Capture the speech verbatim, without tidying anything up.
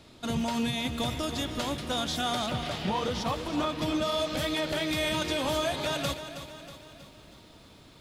মনে কত যে প্রত্যাশা, মোর স্বপ্নগুলো ভেঙে ভেঙে আজ হয়ে গেল